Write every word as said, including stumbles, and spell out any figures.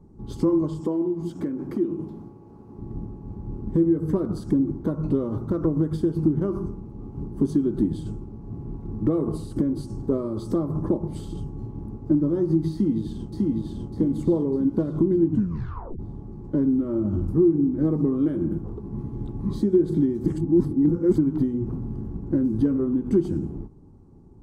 Stronger storms can kill. Heavier floods can cut, uh, cut off access to health facilities. Droughts can uh, starve crops. And the rising seas, seas can swallow entire communities and uh, ruin arable land. Seriously, food insecurity and general nutrition.